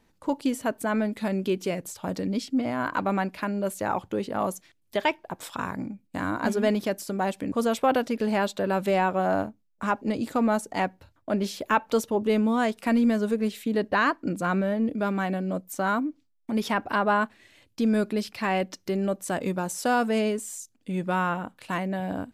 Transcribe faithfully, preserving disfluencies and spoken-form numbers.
Cookies hat sammeln können, geht ja jetzt heute nicht mehr, aber man kann das ja auch durchaus direkt abfragen. Ja? Also mhm. wenn ich jetzt zum Beispiel ein großer Sportartikelhersteller wäre, habe eine E-Commerce-App und ich habe das Problem, oh, ich kann nicht mehr so wirklich viele Daten sammeln über meine Nutzer und ich habe aber die Möglichkeit, den Nutzer über Surveys, über kleine